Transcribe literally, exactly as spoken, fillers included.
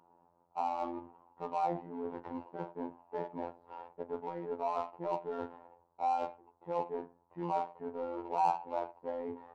um, provide you with a consistent thickness. If the blade is off kilter, uh, tilted too much to the left, let's say,